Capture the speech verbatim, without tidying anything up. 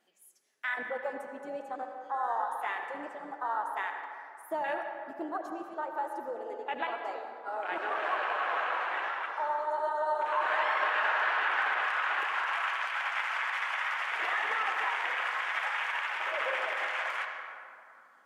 And we're going to be doing it on an R sound, doing it on an R sound. So, you can watch me if you like first of all, and then you can I'd like to. All right. Oh.